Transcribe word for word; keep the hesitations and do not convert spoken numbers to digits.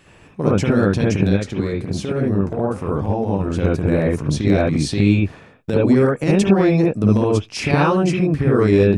I want to turn our attention next to a concerning report for homeowners out today from C I B C that we are entering the most challenging period